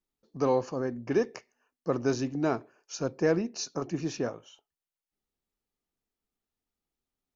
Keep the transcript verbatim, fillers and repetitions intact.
de l'alfabet grec per designar satèl·lits artificials.